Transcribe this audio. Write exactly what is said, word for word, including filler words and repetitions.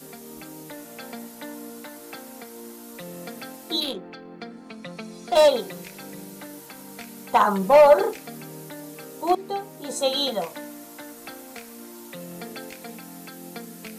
I, el, tambor, punto y seguido.